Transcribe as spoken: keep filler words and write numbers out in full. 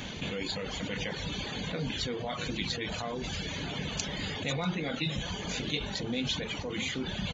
Very sorry for temperature. Doesn't be too hot, could be too cold. Now, one thing I did forget to mention that you probably should